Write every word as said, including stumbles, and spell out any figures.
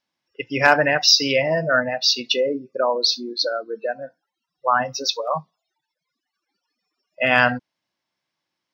If you have an F C N or an F C J, you could always use uh, redundant lines as well. And